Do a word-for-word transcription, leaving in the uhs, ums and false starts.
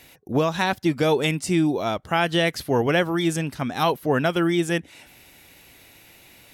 will have to go into uh, projects for whatever reason, come out for another reason.